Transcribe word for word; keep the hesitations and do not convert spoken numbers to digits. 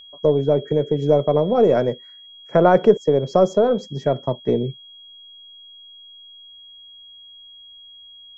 baklavacılar, künefeciler falan var ya hani felaket severim. Sen sever misin dışarı tatlı yemeği?